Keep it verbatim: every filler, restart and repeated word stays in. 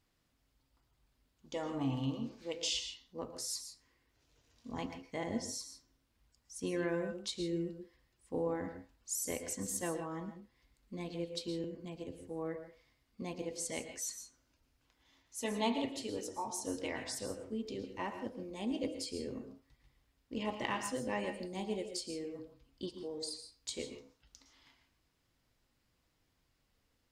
domain, which looks like this, zero, two, four, six, and so on, negative two, negative four, negative six. So negative two is also there. So if we do f of negative two, we have the absolute value of negative two equals two.